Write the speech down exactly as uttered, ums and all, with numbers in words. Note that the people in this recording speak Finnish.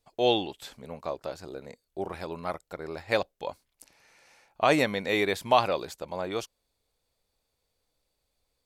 ollut minun kaltaiselleni urheilunarkkarille helppoa. Aiemmin ei edes mahdollista. Mä olen joskus